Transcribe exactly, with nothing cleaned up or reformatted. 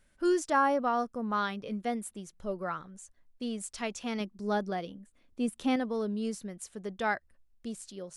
Whose diabolical mind invents these pogroms, these titanic bloodlettings, these cannibal amusements for the dark, bestial